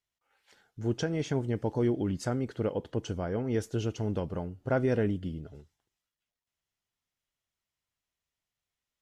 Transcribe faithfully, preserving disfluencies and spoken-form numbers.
Włóczenie się w niepokoju ulicami, które odpoczywają, jest rzeczą dobrą, prawie religijną.